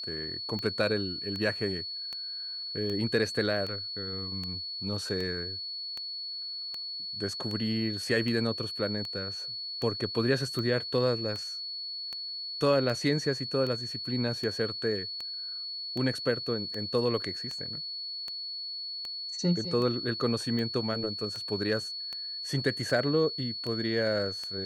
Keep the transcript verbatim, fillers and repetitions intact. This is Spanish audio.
este, completar el, el viaje eh, interestelar, um, no sé, descubrir si hay vida en otros planetas, porque podrías estudiar todas las, todas las ciencias y todas las disciplinas y hacerte un experto en, en todo lo que existe, ¿no? Sí, En sí. todo el, el conocimiento humano, entonces podrías sintetizarlo y podrías